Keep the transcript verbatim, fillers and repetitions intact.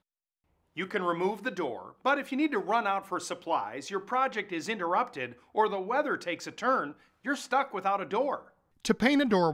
You can remove the door, but if you need to run out for supplies, your project is interrupted, or the weather takes a turn, you're stuck without a door. To paint a door